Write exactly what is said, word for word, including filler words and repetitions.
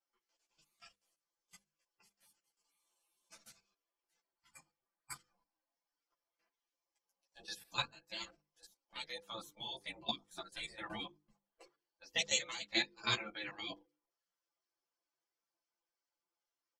And just flatten it down. Just make it into a small thin block so it's easy to roll. The thicker you make it, the harder it'll be to roll.